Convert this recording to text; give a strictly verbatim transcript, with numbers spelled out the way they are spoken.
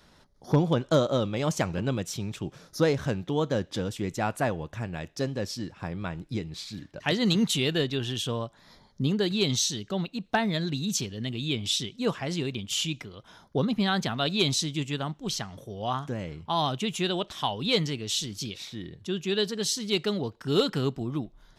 浑浑噩噩，没有想得那么清楚，所以很多的哲学家在我看来真的是还蛮厌世的。还是您觉得就是说您的厌世跟我们一般人理解的那个厌世又还是有一点区隔？我们平常讲到厌世就觉得不想活啊，对哦，就觉得我讨厌这个世界，是就是觉得这个世界跟我格格不入。